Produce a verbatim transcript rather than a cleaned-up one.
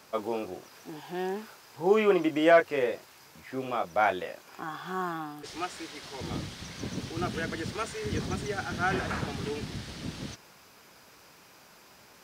Magungu. Mhm. Uh Huyu ni bibi yake Juma Bale. Aha. Masi hikoma. Unapoya kwa Yesu Masi, Yesu Masi ya ahala kwa Mulungu.